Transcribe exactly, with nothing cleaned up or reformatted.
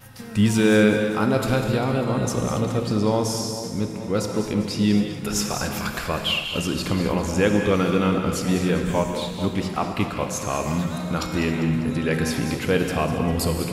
Diese anderthalb Jahre waren es oder anderthalb Saisons mit Westbrook im Team, das war einfach Quatsch. Also ich kann mich auch noch sehr gut daran erinnern, als wir hier im Pod wirklich abgekotzt haben, nachdem die Lakers für ihn getradet haben. Und man muss auch wirklich